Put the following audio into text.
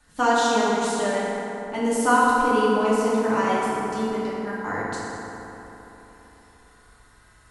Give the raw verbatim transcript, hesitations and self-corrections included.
thought she understood, and the soft pity moistened her eyes and deepened in her heart.